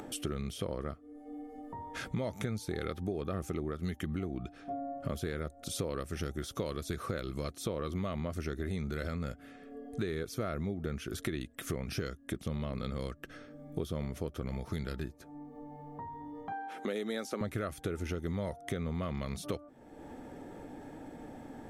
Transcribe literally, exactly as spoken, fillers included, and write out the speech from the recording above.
hustrun Sara. Maken ser att båda har förlorat mycket blod. Han ser att Sara försöker skada sig själv och att Saras mamma försöker hindra henne. Det är svärmoderns skrik från köket som mannen hört och som fått honom att skynda dit. Med gemensamma krafter försöker maken och mamman stoppa.